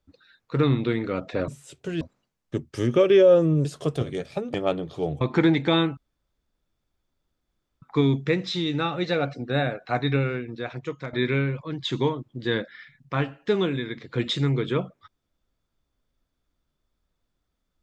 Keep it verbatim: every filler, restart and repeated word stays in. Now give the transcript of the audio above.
그런 운동인 것 같아요. 스플릿 그 불가리안 스쿼트 그게 한 명 하는 그건가? 어, 그러니까 그 벤치나 의자 같은데 다리를 이제 한쪽 다리를 얹히고 이제 발등을 이렇게 걸치는 거죠.